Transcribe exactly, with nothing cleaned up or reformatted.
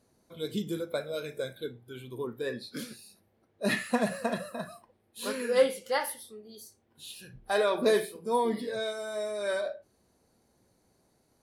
Le guide de Lapanoir est un club de jeux de rôle belge. Ouais, c'est classe, soixante-dix. Alors, bref, donc, euh...